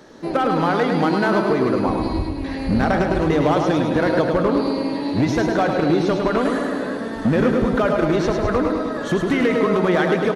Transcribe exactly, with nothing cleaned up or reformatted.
மழை மண்ணாக போய்விடுமா? நரகத்தினுடைய வாசல் திறக்கப்படும், விஷக்காற்று வீசப்படும், நெருப்பு காற்று வீசப்படும், சுத்தியிலை கொண்டு போய் அடிக்க